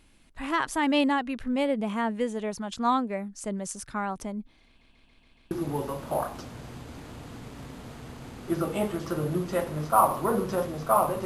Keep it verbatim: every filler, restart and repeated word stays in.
"Perhaps I may not be permitted to have visitors much longer," said Missus Carleton. Was a part. Is of interest to the New Testament scholars. We're New Testament scholars.